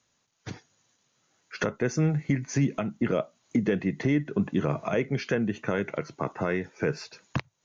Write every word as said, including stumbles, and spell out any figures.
Stattdessen hielt sie an ihrer Identität und ihrer Eigenständigkeit als Partei fest.